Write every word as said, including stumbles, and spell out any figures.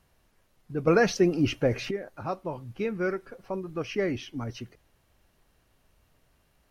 De belistinginspeksje hat noch gjin wurk fan de dossiers meitsje krien.